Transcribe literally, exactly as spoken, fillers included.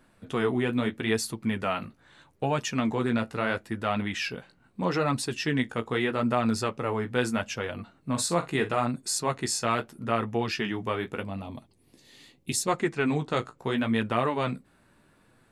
To je ujedno i prijestupni dan. Ova će nam godina trajati dan više. Možda nam se čini kako je jedan dan zapravo i beznačajan, no svaki je dan, svaki sat dar Božje ljubavi prema nama. I svaki trenutak koji nam je darovan